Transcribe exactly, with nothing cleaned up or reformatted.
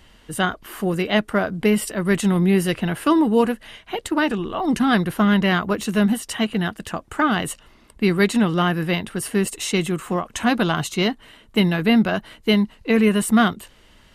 Up for the APRA Best Original Music in a Film Award have had to wait a long time to find out which of them has taken out the top prize. The original live event was first scheduled for October last year, then November, then earlier this month.